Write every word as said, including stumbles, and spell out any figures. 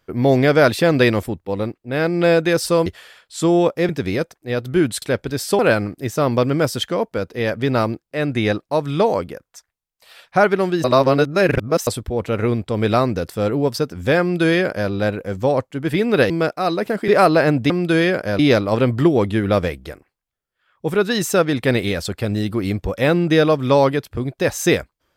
många välkända inom fotbollen. Men det som så jag inte vet är att budskläppet i sommaren i samband med mästerskapet är vid namn En del av laget. Här vill de visa alla bästa supportrar runt om i landet, för oavsett vem du är eller vart du befinner dig, alla kanske är alla en del, du är en del av den blågula väggen. Och för att visa vilka ni är så kan ni gå in på en del av laget punkt se